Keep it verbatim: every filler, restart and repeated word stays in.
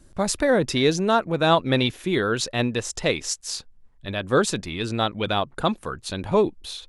Prosperity is not without many fears and distastes, and adversity is not without comforts and hopes.